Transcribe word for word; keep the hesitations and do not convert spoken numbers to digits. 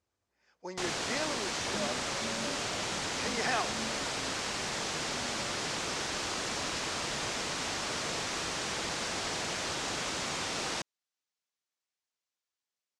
When you're dealing with stuff, can you help?